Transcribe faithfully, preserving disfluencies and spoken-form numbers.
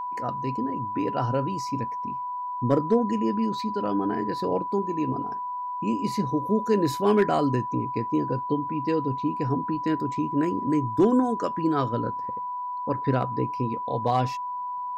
आप देखें ना, एक बेरहरवी सी लगती है। मर्दों के लिए भी उसी तरह मना है जैसे औरतों के लिए मना है। ये इसे हुकूक निस्वा में डाल देती हैं, कहती हैं अगर तुम पीते हो तो ठीक है, हम पीते हैं तो ठीक नहीं। नहीं, दोनों का पीना गलत है। और फिर आप देखें ये औबाश